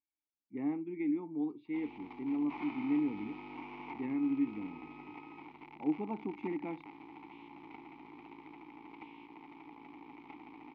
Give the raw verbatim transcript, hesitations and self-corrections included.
Genel müdür geliyor, mol şey yapıyor. Senin anlattığını dinlemiyor bile. Genel müdür izlemeye başlıyor. O kadar çok şeyle karşı